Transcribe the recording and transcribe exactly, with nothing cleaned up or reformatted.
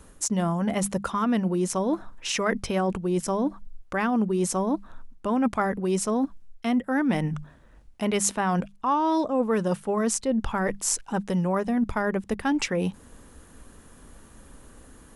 It's known as the common weasel, short-tailed weasel, brown weasel, Bonaparte weasel, and ermine, and is found all over the forested parts of the northern part of the country.